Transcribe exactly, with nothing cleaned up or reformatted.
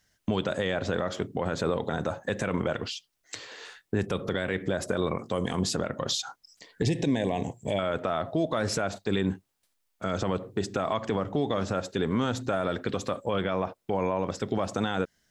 muita E R C kaksikymmentä-pohjaisia tokeneita Ethereum-verkossa. Ja sitten totta kai Ripple ja Stellar toimii omissa verkoissaan. Ja sitten meillä on äh, tämä kuukausisäästötilin. Äh, sä voit pistää aktivoida kuukausisäästötilin myös täällä, eli tuosta oikealla puolella olevasta kuvasta näet,